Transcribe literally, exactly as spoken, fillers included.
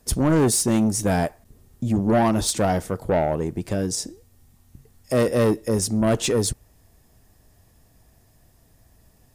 it's one of those things that you want to strive for quality, because a, a, as much as